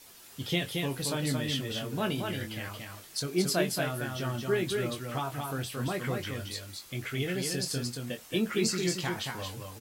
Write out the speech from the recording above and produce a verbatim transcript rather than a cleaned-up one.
You can't, can't focus, focus on your mission without mission money, money in your account. account. So Insight so founder John, John Briggs wrote Profit First for Microgyms and created a system that increases your cash flow